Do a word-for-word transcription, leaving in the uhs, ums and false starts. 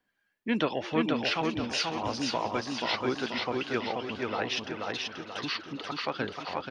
In darauffolgenden Schaffensphasen bearbeitete Schröter die Papiere auch mit leichte, leichte Tusch- und Aquarellfarben.